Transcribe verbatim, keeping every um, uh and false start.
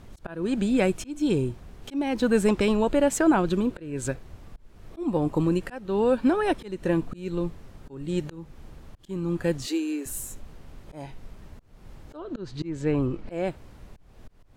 Para o E B I T D A, que mede o desempenho operacional de uma empresa. Um bom comunicador não é aquele tranquilo, polido, que nunca diz é. Todos dizem é.